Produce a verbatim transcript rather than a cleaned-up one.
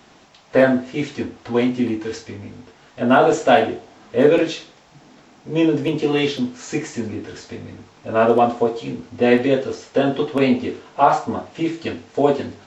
ten, fifteen, twenty liters per minute. Another study, average minute ventilation sixteen liters per minute. Another one fourteen, diabetes ten to twenty, asthma fifteen, fourteen,